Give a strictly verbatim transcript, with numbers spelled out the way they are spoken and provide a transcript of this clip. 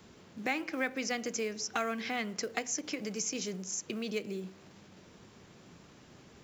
Bank representatives are on hand to execute the decisions immediately.